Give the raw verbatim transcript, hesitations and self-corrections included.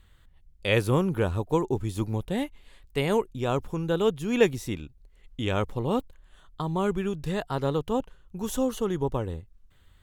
এজন গ্ৰাহকৰ অভিযোগ মতে তেওঁৰ ইয়াৰফোনডালত জুই লাগিছিল। ইয়াৰ ফলত আমাৰ বিৰুদ্ধে আদালতত গোচৰ চলিব পাৰে।